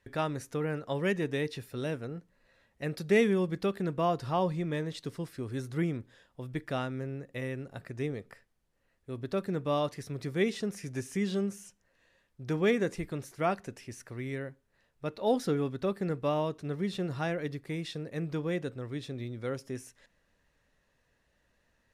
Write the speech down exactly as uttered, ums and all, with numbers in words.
become historian already at the age of eleven, and today we will be talking about how he managed to fulfill his dream of becoming an academic. We'll be talking about his motivations, his decisions, the way that he constructed his career, but also we'll be talking about Norwegian higher education and the way that Norwegian universities